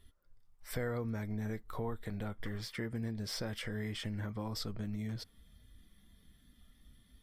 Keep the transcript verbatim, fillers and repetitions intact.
Ferromagnetic core conductors driven into saturation have also been used.